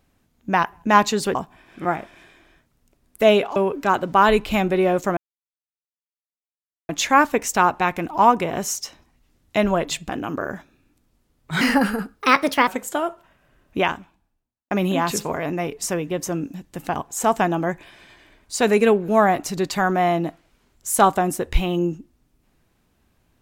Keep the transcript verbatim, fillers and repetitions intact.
ma- matches with right. They got the body cam video from a traffic stop back in August, in which Ben number at the traffic stop. Yeah, I mean he asked for it, and they so he gives them the cell phone number. So they get a warrant to determine cell phones that ping